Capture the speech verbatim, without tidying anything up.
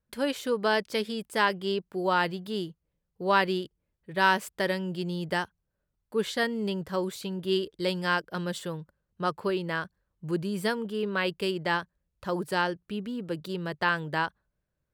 ꯅꯤꯊꯣꯢꯁꯨꯕ ꯆꯍꯤꯆꯥꯒꯤ ꯄꯨꯋꯥꯔꯤꯒꯤ ꯋꯥꯔꯤ ꯔꯥꯖꯇꯔꯪꯒꯤꯅꯤꯗ ꯀꯨꯁꯟ ꯅꯤꯡꯊꯧꯁꯤꯡꯒꯤ ꯂꯩꯉꯥꯛ ꯑꯃꯁꯨꯡ ꯃꯈꯣꯏꯅ ꯕꯨꯗꯙꯤꯖꯝꯒꯤ ꯃꯥꯏꯀꯩꯗ ꯊꯧꯖꯥꯜ ꯄꯤꯕꯤꯕꯒꯤ ꯃꯇꯥꯡꯗ